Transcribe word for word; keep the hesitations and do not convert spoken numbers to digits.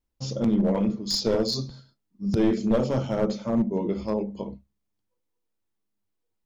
anyone who says they've never had Hamburger Helper.